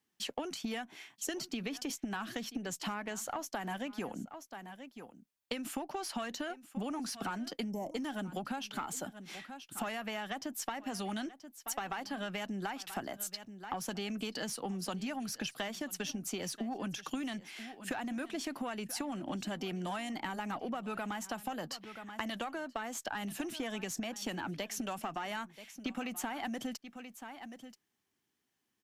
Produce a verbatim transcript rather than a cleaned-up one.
Und hier sind die wichtigsten Nachrichten des Tages aus deiner Region. Im Fokus heute Wohnungsbrand in der Inneren-Brucker Straße. Feuerwehr rettet zwei Personen, zwei weitere werden leicht verletzt. Außerdem geht es um Sondierungsgespräche zwischen C S U und Grünen für eine mögliche Koalition unter dem neuen Erlanger Oberbürgermeister Vollet. Eine Dogge beißt ein fünfjähriges Mädchen am Dexendorfer Weiher. Die Polizei ermittelt.